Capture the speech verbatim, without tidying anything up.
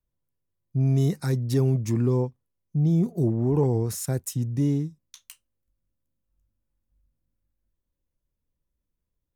Ni a jẹun jùlọ ní òwúrọ̀ Sátidé.